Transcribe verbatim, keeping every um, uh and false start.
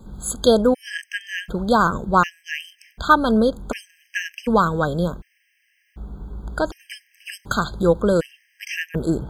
สเกดูทุกอย่างวางถ้ามันไม่ตรงที่วางไว้เนี่ยก็ค่ะยกเลยคนอื่น